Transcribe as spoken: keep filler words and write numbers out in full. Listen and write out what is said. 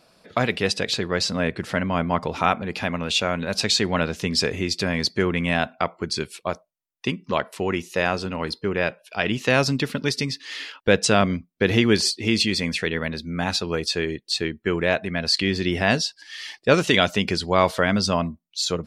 I had a guest actually recently, a good friend of mine, Michael Hartman, who came on the show, and that's actually one of the things that he's doing is building out upwards of, I think, like forty thousand, or he's built out eighty thousand different listings. But um, but he was he's using three D renders massively to to build out the amount of S K Us that he has. The other thing I think as well for Amazon, sort of